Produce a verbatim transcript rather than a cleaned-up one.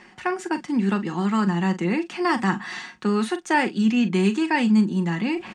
프랑스 같은 유럽 여러 나라들, 캐나다, 또 숫자 일이 네 개가 있는 이 날을